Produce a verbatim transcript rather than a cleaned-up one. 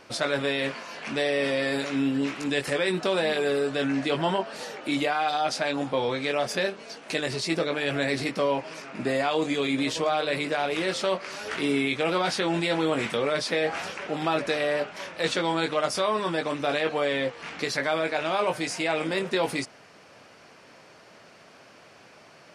Sales de, de, de este evento, de, de, del Dios Momo, y ya saben un poco qué quiero hacer, qué necesito, qué medios necesito de audio y visuales y tal y eso, y creo que va a ser un día muy bonito, creo que va a ser un martes hecho con el corazón, donde contaré pues que se acaba el carnaval oficialmente, oficialmente.